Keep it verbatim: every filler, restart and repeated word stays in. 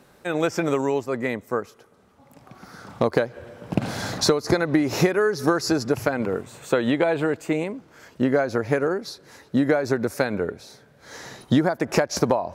And listen to the rules of the game first. Okay. So it's going to be hitters versus defenders. So you guys are a team. You guys are hitters. You guys are defenders. You have to catch the ball.